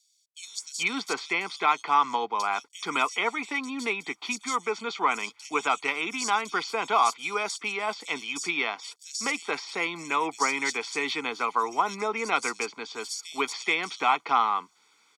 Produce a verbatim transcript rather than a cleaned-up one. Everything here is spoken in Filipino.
Use the Stamps dot com mobile app to mail everything you need to keep your business running with up to eighty-nine percent off U S P S and U P S. Make the same no-brainer decision as over one million other businesses with Stamps dot com.